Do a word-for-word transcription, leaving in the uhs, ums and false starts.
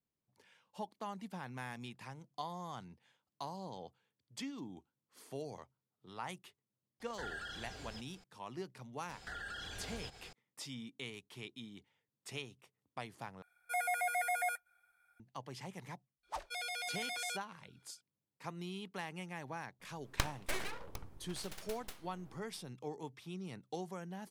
หกตอนที่ผ่านมามีทั้ง on all do for like go และวันนี้ขอเลือกคำว่า take t a k e take ไปฟังเอาไปใช้กันครับ take sides คำนี้แปลง่ายๆว่าเข้าข้าง to support one person or opinion over another